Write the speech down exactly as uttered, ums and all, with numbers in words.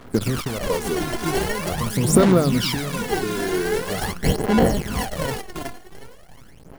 ככה של הפאזל. אנחנו נפרסם לאנשים